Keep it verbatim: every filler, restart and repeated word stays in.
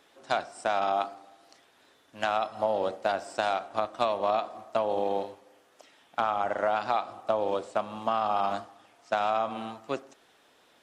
ทัสสะนะโมตัสสะภะคะวะโตอะระหะโตสัมมาสัมพุท